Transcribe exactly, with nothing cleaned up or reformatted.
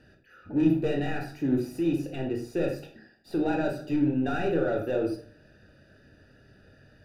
We've been asked to cease and desist, so let us do neither of those